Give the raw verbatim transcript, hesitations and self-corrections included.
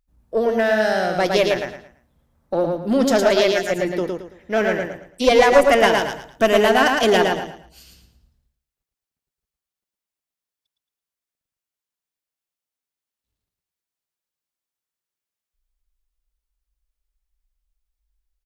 una ballena o muchas ballenas en el tour. No, no, no. Y el agua está helada, pero helada, helada.